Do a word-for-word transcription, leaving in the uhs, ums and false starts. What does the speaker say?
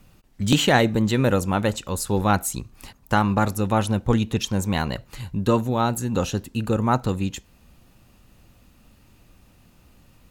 Dzisiaj będziemy rozmawiać o Słowacji. Tam bardzo ważne polityczne zmiany. Do władzy doszedł Igor Matowicz.